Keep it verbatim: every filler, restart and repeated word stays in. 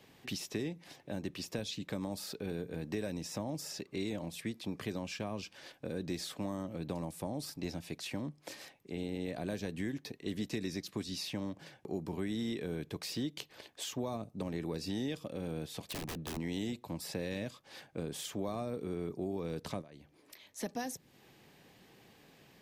pisté, un dépistage qui commence euh, dès la naissance et ensuite une prise en charge euh, des soins euh, dans l'enfance, des infections. Et à l'âge adulte, éviter les expositions aux bruits euh, toxiques, soit dans les loisirs, euh, sortir en boîte de nuit, concerts, euh, soit euh, au euh, travail. Ça passe